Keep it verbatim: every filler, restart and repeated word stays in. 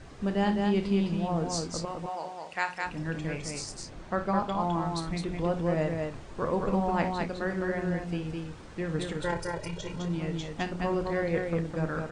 Madame Guillotine was, above all, Catholic in her tastes. Her gaunt arms, painted blood red, were open alike to the murderer and the thief, the aristocrats of ancient lineage, and the proletariat from the gutter.